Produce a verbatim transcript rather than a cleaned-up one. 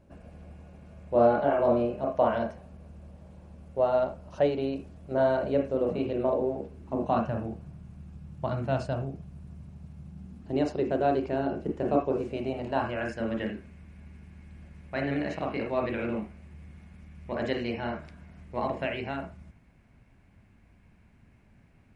وأعظم الطاعات وخير ما يبذل فيه المرء أوقاته وأنفاسه، أن يصرف ذلك في التفقه في دين الله عز وجل. وإن من أشرف أبواب العلوم وأجلها وأرفعها